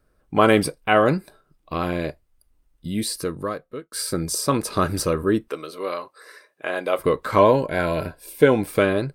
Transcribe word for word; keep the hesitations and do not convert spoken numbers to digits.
My name's Aaron. I used to write books and sometimes I read them as well. And I've got Carl, our film fan,